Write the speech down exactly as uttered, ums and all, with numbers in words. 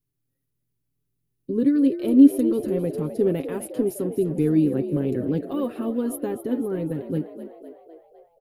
Literally any single time I talk to him and I ask him something very, like, minor, like, "Oh, how was that deadline that, like"